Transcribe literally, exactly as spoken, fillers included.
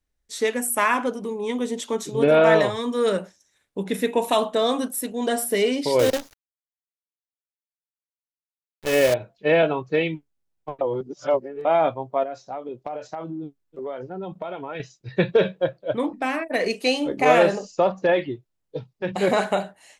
Chega sábado, domingo, a gente continua Não, trabalhando o que ficou faltando de segunda a sexta. foi. É, é, não tem. Ah, vamos parar sábado, para sábado agora. Não, não, para mais. Não para. E quem, Agora cara, só segue.